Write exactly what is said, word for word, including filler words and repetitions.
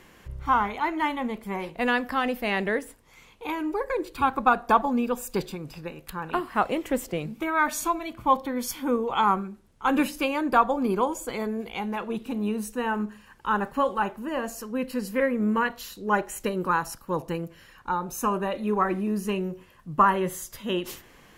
Hi, I'm Nina McVeigh. And I'm Connie Fanders. And we're going to talk about double needle stitching today, Connie. Oh, how interesting. There are so many quilters who um, understand double needles and, and that we can use them on a quilt like this, which is very much like stained glass quilting, um, so that you are using bias tape